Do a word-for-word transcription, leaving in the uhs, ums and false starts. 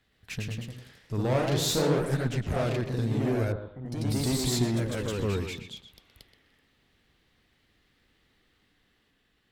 the largest solar energy project in the U S, deep sea explorations.